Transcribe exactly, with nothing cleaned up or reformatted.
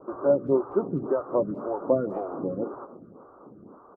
That little cookie got probably four or five holes in it.